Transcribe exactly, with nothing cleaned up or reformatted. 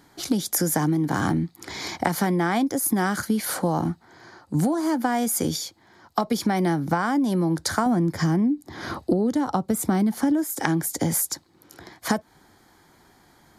zusammen waren. Er verneint es nach wie vor. Woher weiß ich, ob ich meiner Wahrnehmung trauen kann oder ob es meine Verlustangst ist?